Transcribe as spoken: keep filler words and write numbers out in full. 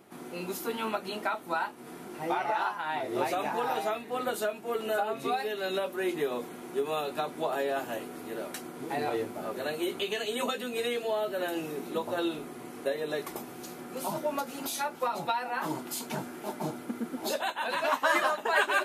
Kung gusto nyo maging kapwa, hayahay. Oh, sample na, sample na, sample na jingle na Love Radio. Yung mga kapwa hayahay. You know. Oh, kanang, eh, kanang inyuha yung gini mo ha, kanang local dialect. Gusto ko maging kapwa para...